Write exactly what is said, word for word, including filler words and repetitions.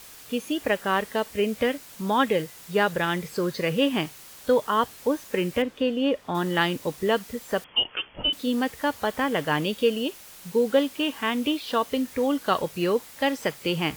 किसी प्रकार का प्रिंटर, मॉडल या ब्रांड सोच रहे हैं तो आप उस प्रिंटर के लिए ऑनलाइन उपलब्ध सबसे कीमत का पता लगाने के लिए गूगल के हैंडी शॉपिंग टूल का उपयोग कर सकते हैं।